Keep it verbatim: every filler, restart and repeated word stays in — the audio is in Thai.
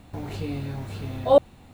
โอเคโอเค